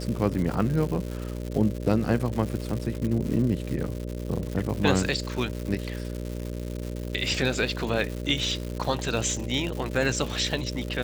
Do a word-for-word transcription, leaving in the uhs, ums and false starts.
quasi mir anhöre und dann einfach mal für zwanzig Minuten in mich gehe. So, einfach mal. Das ist echt cool. Nicht. Ich finde das echt cool, weil ich konnte das nie und werde es auch wahrscheinlich nie können.